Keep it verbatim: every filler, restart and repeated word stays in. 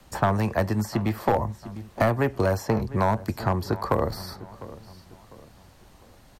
Something I didn't see before. Every blessing ignored becomes a curse.